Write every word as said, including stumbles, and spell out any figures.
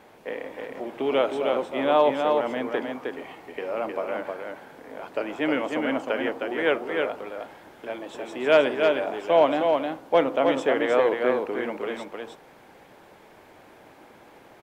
eh, futuras adoctrinados seguramente que quedarán para, para hasta diciembre más o menos estaría cubierto las necesidades de la zona. Bueno, también se ha agregado, ustedes tuvieron preso.